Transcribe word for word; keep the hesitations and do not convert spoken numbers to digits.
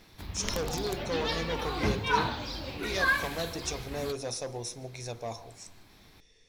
Przechodziły koło niego kobiety i jak komety ciągnęły za sobą smugi zapachów.